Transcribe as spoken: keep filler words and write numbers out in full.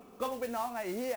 ก็มึงเป็นน้องไงเฮีย